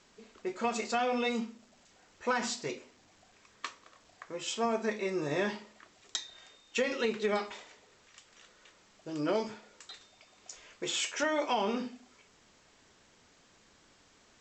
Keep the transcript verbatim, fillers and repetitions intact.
because it's only plastic. We slide that in there, gently do up the knob, we screw on